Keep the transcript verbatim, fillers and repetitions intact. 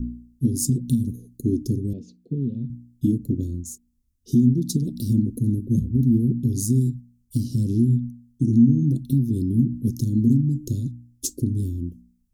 uzi arukukuto rwa square yo kubanza hindukira aha mukono gwa buryo oze ahari Lumumba Avenue otambure mita kikumi.